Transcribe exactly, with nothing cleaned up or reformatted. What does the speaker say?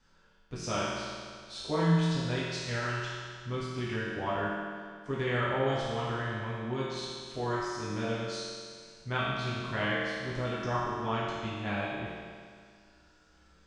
Besides, squires to knights errant, mostly drink water, for they are always wandering among woods, forests, and meadows, mountains and crags, without a drop of wine to be had,